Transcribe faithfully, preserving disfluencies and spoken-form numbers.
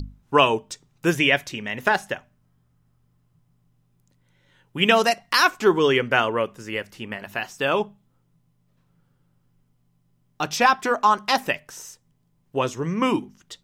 wrote the Z F T Manifesto. We know that after William Bell wrote the Z F T Manifesto, a chapter on ethics was removed